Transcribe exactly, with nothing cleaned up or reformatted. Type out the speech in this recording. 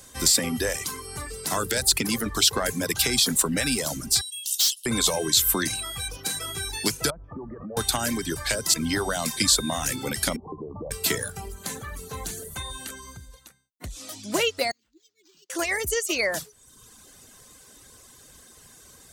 the same day. Our vets can even prescribe medication for many ailments. Shipping is always free. With Dutch, you'll get more time with your pets and year-round peace of mind when it comes to their vet care. Wayfair clearance is here.